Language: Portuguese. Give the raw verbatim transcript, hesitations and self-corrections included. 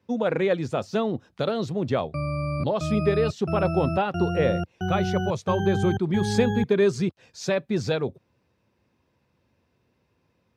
Uma realização transmundial. Nosso endereço para contato é Caixa Postal dezoito mil cento e treze, C E P zero